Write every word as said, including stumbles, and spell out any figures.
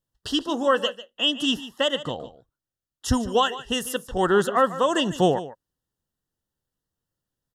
people who are the antithetical to what his supporters are voting for.